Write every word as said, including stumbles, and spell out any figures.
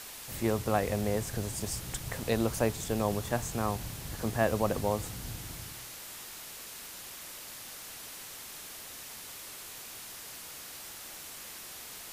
I feel like amazed because it's just, it looks like just a normal chest now compared to what it was.